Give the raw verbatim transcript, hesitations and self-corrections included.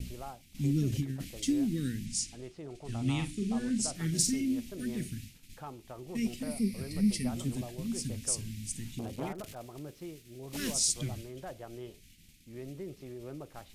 You will hear two words. How many of the words are the same or different? Pay careful attention to the consonant sounds that you hear. Let's start.